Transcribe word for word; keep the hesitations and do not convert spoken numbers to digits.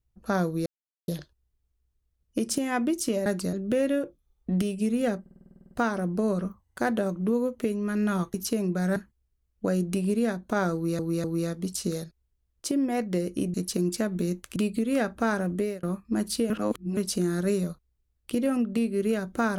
I ceng abicel bedo digri aparaboro ka dok dwogo piny manok ki ceng bara wa i digri apar wiya abicel ci medde i ceng cabit digri aparabiro ma ceng aryo ki dong digri apar